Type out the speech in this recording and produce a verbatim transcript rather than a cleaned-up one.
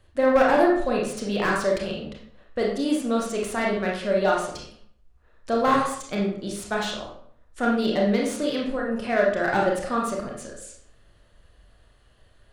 There were other points to be ascertained, but these most excited my curiosity. The last and especial, from the immensely important character of its consequences.